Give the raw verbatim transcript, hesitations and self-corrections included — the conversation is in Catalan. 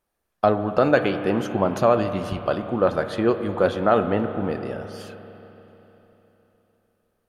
Al voltant d'aquell temps començava a dirigir pel·lícules d'acció i ocasionalment comèdies.